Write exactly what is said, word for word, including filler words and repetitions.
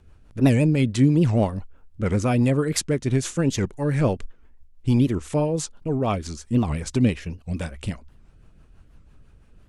The man may do me harm, but as I never expected his friendship or help, he neither falls nor rises in my estimation on that account.